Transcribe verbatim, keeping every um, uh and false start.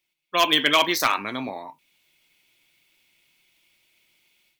รอบนี้เป็นรอบที่สามแล้วนะหมอ